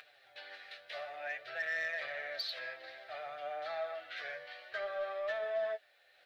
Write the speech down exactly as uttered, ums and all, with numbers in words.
My blessed